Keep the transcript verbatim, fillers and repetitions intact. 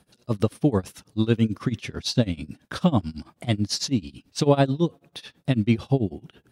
of the fourth living creature, saying, Come and see. So I looked, and behold,